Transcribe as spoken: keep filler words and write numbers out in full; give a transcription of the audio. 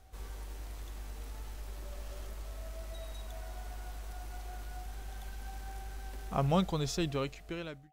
À moins qu'on essaye de récupérer la bulle.